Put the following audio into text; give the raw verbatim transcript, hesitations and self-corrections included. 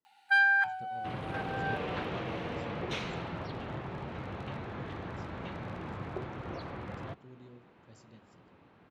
Studio Presidency.